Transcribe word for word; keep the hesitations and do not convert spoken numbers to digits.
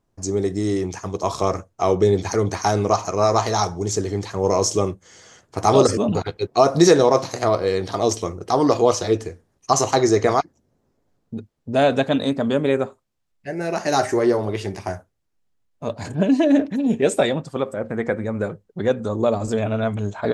زميلي جه امتحان متاخر، او بين امتحان وامتحان راح راح يلعب ونسى اللي فيه امتحان وراه اصلا. فتعمل له اصلا. حوار. اه نسى اللي وراه امتحان امتحان اصلا، اتعمل له حوار ساعتها. حصل حاجه زي كده معاك؟ ده ده كان ايه، كان بيعمل ايه ده؟ يعني راح يلعب شويه وما جاش امتحان. آه. يا اسطى ايام الطفوله بتاعتنا دي كانت جامده قوي بجد والله العظيم، يعني انا اعمل حاجه